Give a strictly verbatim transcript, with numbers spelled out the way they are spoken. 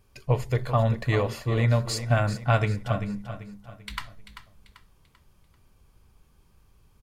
of the County of Lennox and Addington.